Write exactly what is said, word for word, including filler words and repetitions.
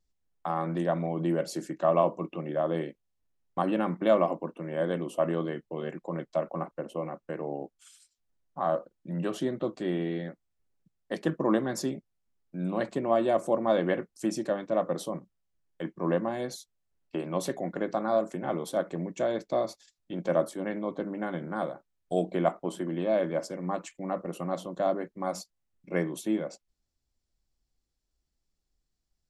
han, digamos, diversificado las oportunidades, más bien ampliado las oportunidades del usuario de poder conectar con las personas, pero uh, yo siento que es que el problema en sí no es que no haya forma de ver físicamente a la persona, el problema es que no se concreta nada al final, o sea, que muchas de estas interacciones no terminan en nada, o que las posibilidades de hacer match con una persona son cada vez más reducidas.